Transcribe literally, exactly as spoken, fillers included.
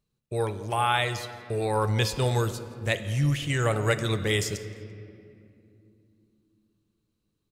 or lies or misnomers that you hear on a regular basis